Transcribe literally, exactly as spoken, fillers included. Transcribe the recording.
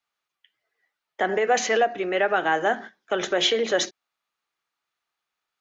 També va ser la primera vegada que els vaixells estaven